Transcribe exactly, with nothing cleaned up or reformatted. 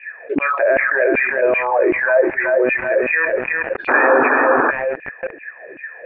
Not accurately know exactly when it hit.